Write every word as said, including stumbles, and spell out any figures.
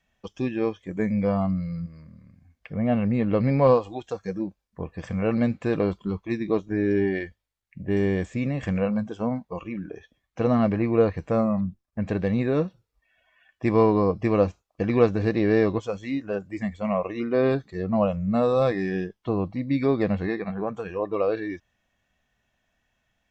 los tuyos, que tengan, que tengan el mi- los mismos gustos que tú, porque generalmente los, los críticos de, de cine generalmente son horribles. Tratan a películas que están entretenidos, tipo, tipo las películas de serie B o cosas así, les dicen que son horribles, que no valen nada, que todo típico, que no sé qué, que no sé cuánto, y luego tú la ves y dices,